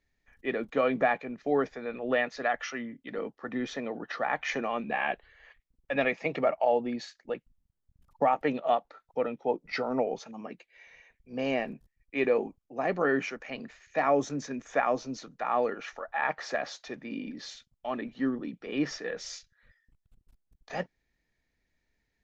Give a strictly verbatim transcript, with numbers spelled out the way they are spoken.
you know, going back and forth, and then the Lancet actually, you know, producing a retraction on that. And then I think about all these like cropping up, quote unquote, journals, and I'm like, man, you know, libraries are paying thousands and thousands of dollars for access to these on a yearly basis. That